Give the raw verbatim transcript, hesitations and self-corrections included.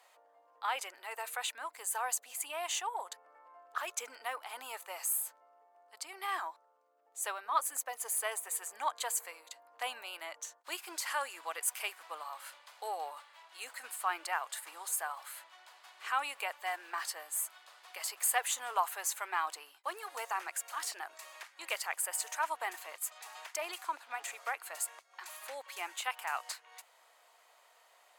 I didn't know their fresh milk is R S P C A assured. I didn't know any of this. I do now. So when Marks and Spencer says this is not just food, they mean it. We can tell you what it's capable of, or you can find out for yourself. How you get there matters. Get exceptional offers from Audi. When you're with Amex Platinum, you get access to travel benefits, daily complimentary breakfast, and four p.m. checkout.